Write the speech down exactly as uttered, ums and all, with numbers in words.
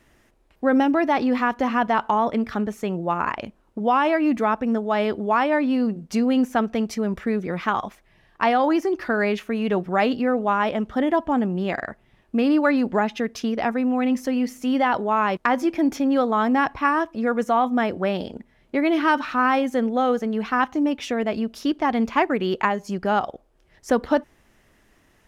Remember that you have to have that all-encompassing why. Why are you dropping the weight? Why are you doing something to improve your health? I always encourage for you to write your why and put it up on a mirror. Maybe where you brush your teeth every morning so you see that why. As you continue along that path, your resolve might wane. You're going to have highs and lows, and you have to make sure that you keep that integrity as you go. So put